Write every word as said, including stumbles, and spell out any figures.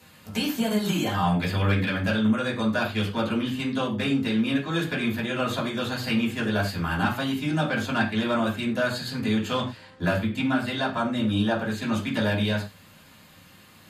Noticia del día. Aunque se vuelve a incrementar el número de contagios, cuatro mil ciento veinte el miércoles, pero inferior a los habidos hasta inicio de la semana. Ha fallecido una persona que eleva a novecientos sesenta y ocho las víctimas de la pandemia y la presión hospitalaria